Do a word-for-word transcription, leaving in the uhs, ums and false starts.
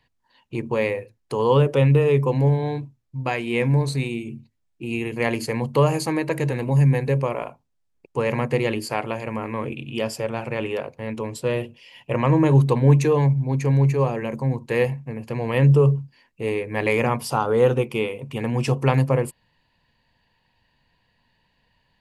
Y pues todo depende de cómo vayamos y, y realicemos todas esas metas que tenemos en mente para poder materializarlas, hermano, y, y hacerlas realidad. Entonces, hermano, me gustó mucho, mucho, mucho hablar con usted en este momento. Eh, me alegra saber de que tiene muchos planes para el